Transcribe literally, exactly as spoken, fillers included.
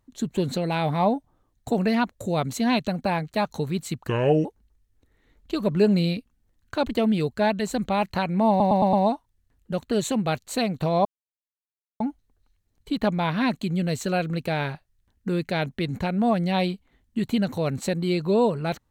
ชุมชนชาวลาวเฮาคงได้รับความเสียหายต่างๆจากโควิด สิบเก้า เกี่ยวกับเรื่องนี้ข้าพเจ้ามีโอกาสได้สัมภาษณ์ท่านหมอดร.สมบัติแสงทองที่ทำมาหากินอยู่ในสหรัฐอเมริกาโดยการเป็นท่านหมอใหญ่อยู่ที่นครซานดิเอโกรัฐ